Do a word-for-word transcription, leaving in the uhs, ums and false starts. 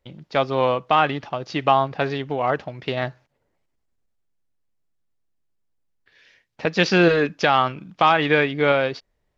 叫做《巴黎淘气帮》，它是一部儿童片。它就是讲巴黎的一个